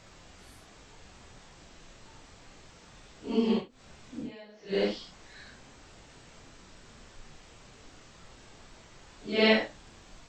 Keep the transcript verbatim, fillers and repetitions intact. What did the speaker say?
Mhm. Ja, natürlich. Ja.